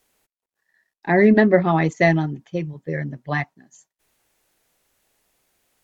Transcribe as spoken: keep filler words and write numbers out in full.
I remember how I sat on the table there in the blackness.